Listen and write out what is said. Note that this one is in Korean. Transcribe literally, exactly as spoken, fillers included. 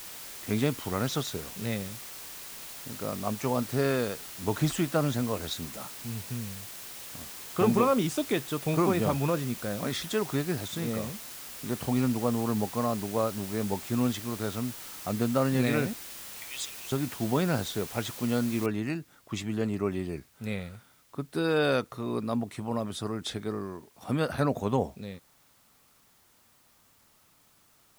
굉장히 불안했었어요. 네. 그러니까 남쪽한테 먹힐 수 있다는 생각을 했습니다. 음흠. 그런 동북... 불안함이 있었겠죠. 동권이 그럼요. 다 무너지니까요. 아니, 실제로 그 얘기를 했으니까. 네. 이제 통일은 누가 누구를 먹거나 누가 누구에 먹히는 식으로 돼서는 안 된다는 얘기를 네. 저기 두 번이나 했어요. 팔십구 년 일월 일일, 구십일 년 일월 일일. 네. 그때 그 남북 기본합의서를 체결을 하면 해놓고도 네.